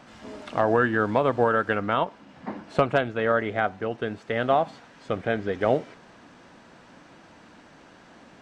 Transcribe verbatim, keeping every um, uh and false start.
are where your motherboard are going to mount. Sometimes they already have built-in standoffs, sometimes they don't.